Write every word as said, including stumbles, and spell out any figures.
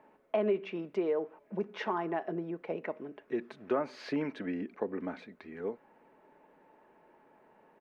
energy deal with China and the U K government? It does seem to be a problematic deal.